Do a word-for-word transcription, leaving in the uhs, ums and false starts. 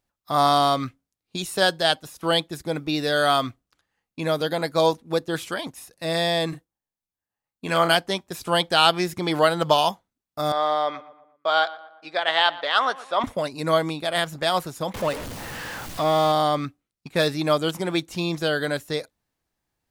Um, he said that the strength is going to be their, um, you know, they're going to go with their strengths. And, you know, and I think the strength obviously is going to be running the ball. Um, but you got to have balance at some point. You know what I mean? You got to have some balance at some point. Um, because, you know, there's going to be teams that are going to say,